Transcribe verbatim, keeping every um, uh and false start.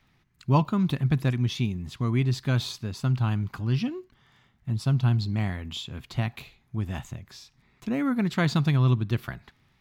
Welcome to Empathetic Machines, where we discuss the sometimes collision and sometimes marriage of tech with ethics. Today we're going to try something a little bit different.